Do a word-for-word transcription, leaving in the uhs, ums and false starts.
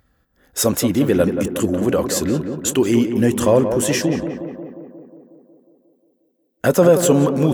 Samtidig vil den ytre hovedakselen stå i nøytral posisjon. Etter hvert som